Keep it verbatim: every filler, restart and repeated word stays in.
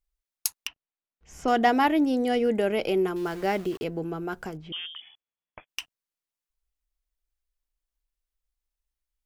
Soda mar nyinyo yudore e nam Magadi e boma ma Kajiado.